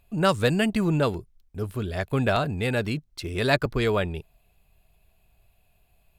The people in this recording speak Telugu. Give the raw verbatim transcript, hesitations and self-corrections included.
నా వెన్నంటి ఉన్నావు, నువ్వు లేకుండా నేనది చేయలేకపోయేవాణ్ణి.